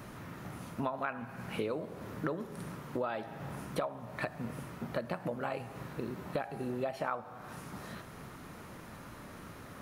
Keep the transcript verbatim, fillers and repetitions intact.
mong anh hiểu đúng về trong Tỉnh Thất Bồng Lai ra, ra sao.